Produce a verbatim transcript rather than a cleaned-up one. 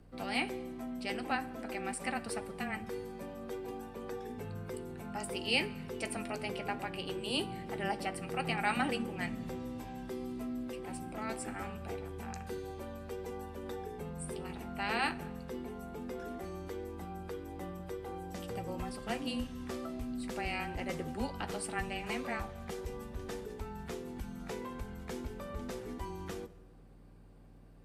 Pokoknya jangan lupa pakai masker atau sapu tangan. Pastiin cat semprot yang kita pakai ini adalah cat semprot yang ramah lingkungan. Kita semprot sampai rata. Setelah rata, kita bawa masuk lagi supaya nggak ada debu atau serangga yang nempel.